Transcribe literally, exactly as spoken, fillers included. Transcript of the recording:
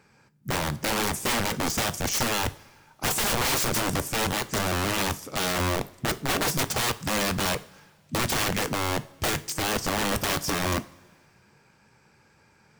the going forward was that for sure. I thought we also did the fullback there in North. Um, what, what was the talk there about Utah getting picked fourth, or what are your thoughts on